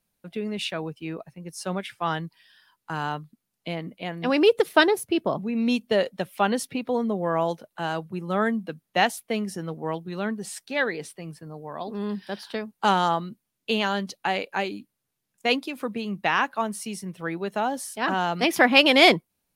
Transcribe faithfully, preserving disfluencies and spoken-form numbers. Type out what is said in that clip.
doing this show with you. I think it's so much fun. Um, and, and, and we meet the funnest people. We meet the, the funnest people in the world. Uh, we learn the best things in the world. We learn the scariest things in the world. Mm, that's true. Um, and I, I thank you for being back on season three with us. Yeah. Um, thanks for hanging in.